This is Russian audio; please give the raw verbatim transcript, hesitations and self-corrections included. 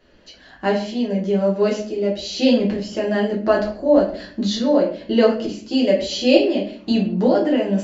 афина деловой стиль общения, профессиональный подход, джой легкий стиль общения и бодрое настроение.